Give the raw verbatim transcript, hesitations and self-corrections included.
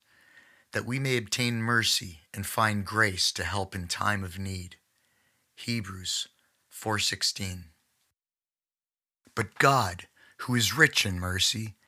that we may obtain mercy and find grace to help in time of need. Hebrews four sixteen. But God, who is rich in mercy,